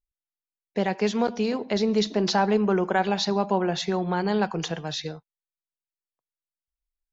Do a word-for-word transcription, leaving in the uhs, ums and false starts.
Per aquest motiu és indispensable involucrar la seva població humana en la conservació.